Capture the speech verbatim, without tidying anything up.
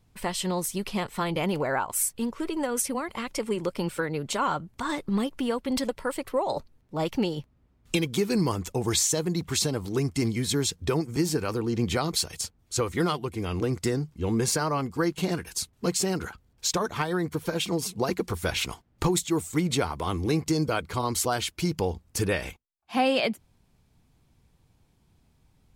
Professionals you can't find anywhere else, including those who aren't actively looking for a new job, but might be open to the perfect role, like me. In a given month, over seventy percent of LinkedIn users don't visit other leading job sites. So if you're not looking on LinkedIn, you'll miss out on great candidates, like Sandra. Start hiring professionals like a professional. Post your free job on linkedin.com slash people today. Hey, it's